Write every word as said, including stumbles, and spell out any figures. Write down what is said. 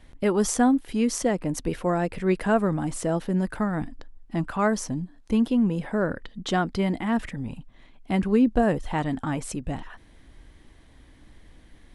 It was some few seconds before I could recover myself in the current, and Carson, thinking me hurt, jumped in after me, and we both had an icy bath.